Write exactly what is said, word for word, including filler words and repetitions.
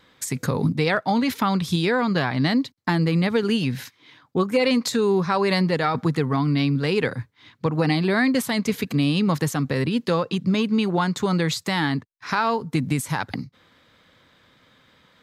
Mexico. They are only found here on the island, and they never leave. We'll get into how it ended up with the wrong name later. But when I learned the scientific name of the San Pedrito, it made me want to understand, how did this happen?